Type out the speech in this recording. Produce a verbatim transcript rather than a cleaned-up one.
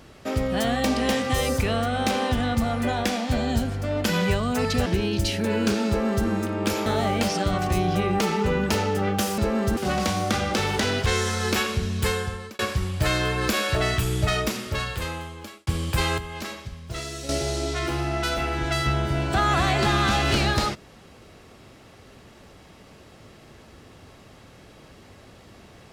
And I thank God I'm alive. You're to be true. Eyes are for you.